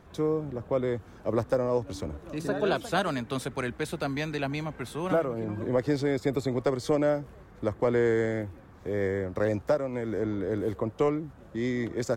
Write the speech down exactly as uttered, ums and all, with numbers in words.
las cuales aplastaron a dos personas. ¿Esas colapsaron entonces por el peso también de las mismas personas? Claro, imagínense ciento cincuenta personas, las cuales eh, reventaron el, el, el control y esas